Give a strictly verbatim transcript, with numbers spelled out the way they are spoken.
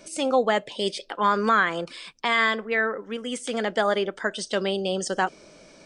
single web page online, and we're releasing an ability to purchase domain names without